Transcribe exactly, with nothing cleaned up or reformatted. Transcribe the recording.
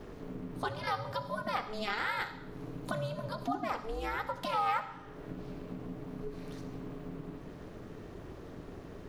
คนที่แล้วมึงก็พูดแบบเนี้ยคนนี้มึงก็พูดแบบเนี้ยก็แก๊ป